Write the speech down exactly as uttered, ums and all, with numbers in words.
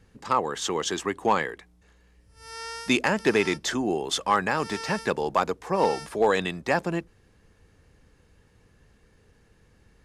Power source is required. The activated tools are now detectable by the probe for an indefinite